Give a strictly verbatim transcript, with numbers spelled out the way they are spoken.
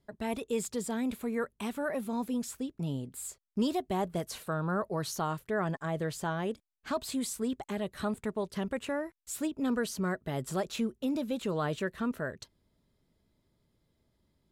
Our bed is designed for your ever-evolving sleep needs. Need a bed that's firmer or softer on either side? Helps you sleep at a comfortable temperature? Sleep Number Smart Beds let you individualize your comfort.